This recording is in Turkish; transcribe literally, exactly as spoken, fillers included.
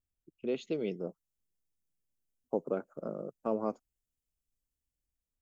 Kireçli miydi? Toprak. Ha, tam hat.